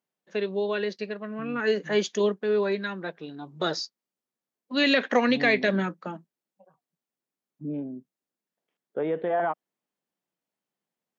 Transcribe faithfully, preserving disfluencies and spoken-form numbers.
फिर वो वाले स्टिकर बनवा लेना, स्टोर पे भी वही नाम रख लेना बस, वो इलेक्ट्रॉनिक आइटम है आपका। हम्म तो ये तो यार